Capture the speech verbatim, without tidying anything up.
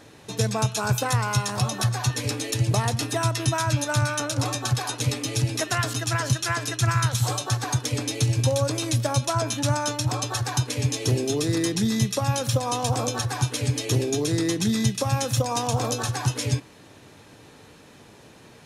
Temba pasar, baju jabi maluna, ketras ketras ketras ketras, kori tapal surang, dore mi fa sol, dore mi fa sol.